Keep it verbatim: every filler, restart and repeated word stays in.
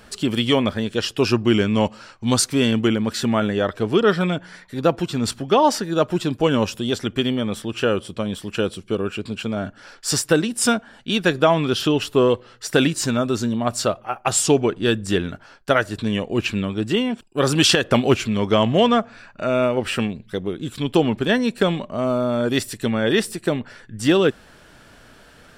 В регионах они, конечно, тоже были, но в Москве они были максимально ярко выражены. Когда Путин испугался, когда Путин понял, что если перемены случаются, то они случаются в первую очередь начиная со столицы, и тогда он решил, что столице надо заниматься особо и отдельно. Тратить на нее очень много денег, размещать там очень много ОМОНа, э, в общем, как бы и кнутом, и пряником, э, рестиком, и арестиком делать.